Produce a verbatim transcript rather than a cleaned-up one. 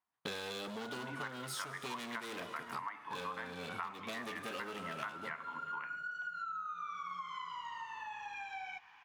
Eee, moda olup olmaması çok da önemli değil hakikaten. Eee, hani ben de gider alırım herhâlde.